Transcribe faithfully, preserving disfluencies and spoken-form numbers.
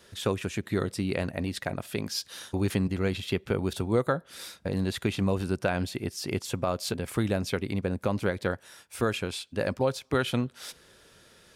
social security and, and these kind of things within the relationship with the worker. In the discussion, most of the times it's it's about the freelancer, the independent contractor versus the employed person.